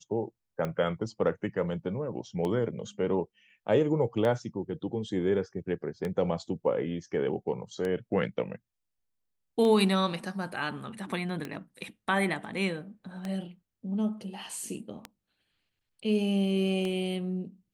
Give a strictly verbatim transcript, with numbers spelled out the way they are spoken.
o cantantes prácticamente nuevos, modernos, pero ¿hay alguno clásico que tú consideras que representa más tu país, que debo conocer? Cuéntame. Uy, no, me estás matando, me estás poniendo entre la espada y la pared. A ver, uno clásico. Eh,